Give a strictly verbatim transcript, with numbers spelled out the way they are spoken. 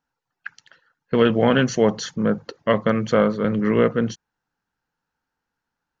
He was born in Fort Smith, Arkansas and grew up in Saint Louis, Missouri.